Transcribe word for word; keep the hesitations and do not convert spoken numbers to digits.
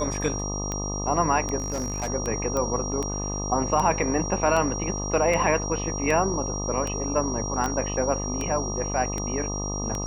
مشكلتي. انا معاك جدا في حاجه زي كده، وبرده انصحك ان انت فعلا لما تيجي تختار اي حاجه تخش فيها ما تختارهاش الا لما يكون عندك شغف ليها ودافع كبير انك